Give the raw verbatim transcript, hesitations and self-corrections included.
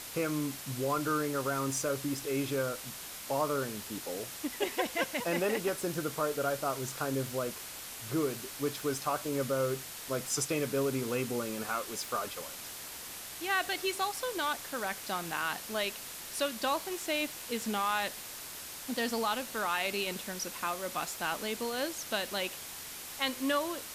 him wandering around Southeast Asia bothering people. And then it gets into the part that I thought was kind of like good, which was talking about like sustainability labeling and how it was fraudulent. Yeah, but he's also not correct on that. Like, so Dolphin Safe is not, there's a lot of variety in terms of how robust that label is, but like, and no